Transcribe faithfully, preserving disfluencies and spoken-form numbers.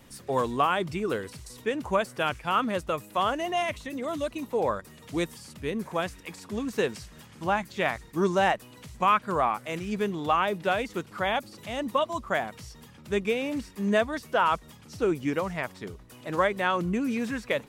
or live dealers, spin quest dot com has the fun and action you're looking for with SpinQuest exclusives, blackjack, roulette, baccarat, and even live dice with craps and bubble craps. The games never stop, so you don't have to. And right now, new users get